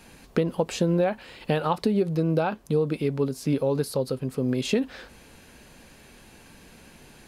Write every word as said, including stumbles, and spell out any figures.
pin option there, and after you've done that, you'll be able to see all these sorts of information.